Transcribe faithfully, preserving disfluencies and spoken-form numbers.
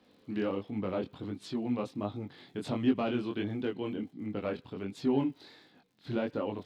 wir auch im Bereich Prävention was machen. Jetzt haben wir beide so den Hintergrund im, im Bereich Prävention. Vielleicht auch noch